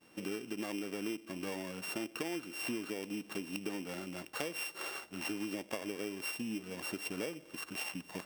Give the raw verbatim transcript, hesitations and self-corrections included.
de, de Marne-la-Vallée pendant cinq ans. Je suis aujourd'hui président d'un, d'un presse. Je vous en parlerai aussi en sociologue, puisque je suis professeur